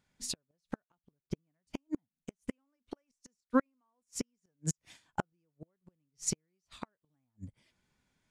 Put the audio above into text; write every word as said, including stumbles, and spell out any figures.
service for uplifting entertainment. It's the only place to stream all seasons of the award-winning series Heartland.